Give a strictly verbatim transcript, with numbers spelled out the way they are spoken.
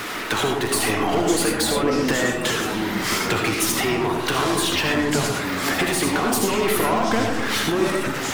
Da kommt jetzt das Thema Homosexualität, da gibt es das Thema Transgender. Hey, das sind ganz neue Fragen, die